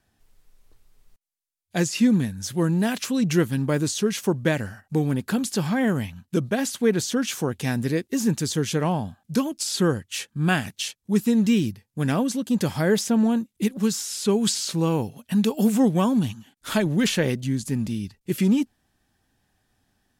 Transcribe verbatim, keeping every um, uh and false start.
As humans, we're naturally driven by the search for better. But when it comes to hiring, the best way to search for a candidate isn't to search at all. Don't search, match with Indeed. When I was looking to hire someone, it was so slow and overwhelming. I wish I had used Indeed. If you need